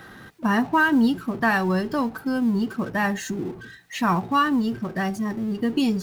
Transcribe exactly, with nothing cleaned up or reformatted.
白花米口袋为豆科米口袋属少花米口袋下的一个变